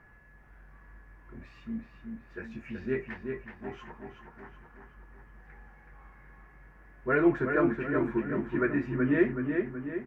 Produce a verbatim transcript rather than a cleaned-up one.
Comme si, si ça suffisait en soi. Voilà donc ce terme de philosophie qui va désigner